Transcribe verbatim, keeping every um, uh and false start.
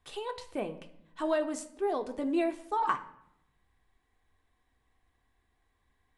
Can't think how I was thrilled at the mere thought.